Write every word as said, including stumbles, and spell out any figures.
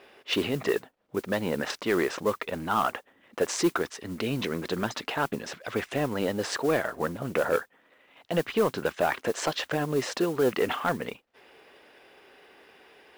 She hinted, with many a mysterious look and nod, that secrets endangering the domestic happiness of every family in the square were known to her, and appealed to the fact that such families still lived in harmony.